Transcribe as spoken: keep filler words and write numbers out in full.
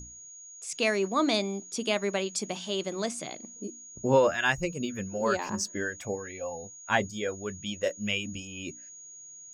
scary woman to get everybody to behave and listen. Well, and I think an even more yeah. conspiratorial idea would be that maybe